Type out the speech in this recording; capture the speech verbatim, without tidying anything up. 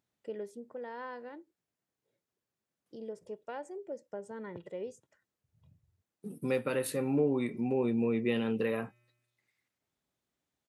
que los cinco la hagan y los que pasen, pues pasan a entrevista. Me parece muy, muy, muy bien, Andrea.